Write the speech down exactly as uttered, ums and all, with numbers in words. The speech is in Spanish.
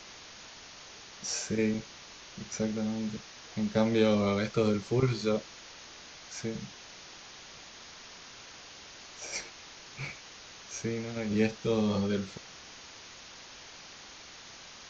Sí, exactamente. En cambio, estos del full, yo, sí, sí, ¿no? Y estos del full,